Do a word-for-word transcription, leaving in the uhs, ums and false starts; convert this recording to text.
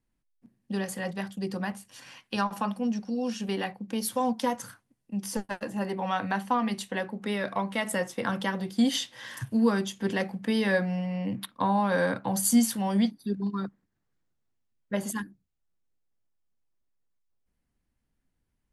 de la salade verte ou des tomates. Et en fin de compte, du coup, je vais la couper soit en quatre, ça, ça dépend ma, ma faim, mais tu peux la couper euh, en quatre, ça te fait un quart de quiche, ou euh, tu peux te la couper euh, en, euh, en six ou en huit selon... euh, bah, c'est ça.